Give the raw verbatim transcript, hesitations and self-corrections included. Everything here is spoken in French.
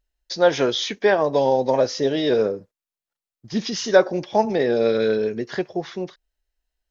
Personnage super hein, dans, dans la série, euh, difficile à comprendre, mais, euh, mais très profond,